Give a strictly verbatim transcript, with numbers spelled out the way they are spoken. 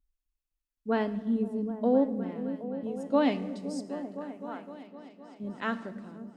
When he's an old man, he's going to spend a life in Africa.